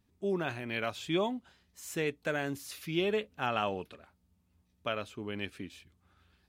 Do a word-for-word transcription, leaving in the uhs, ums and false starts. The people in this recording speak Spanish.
una generación se transfiere a la otra para su beneficio.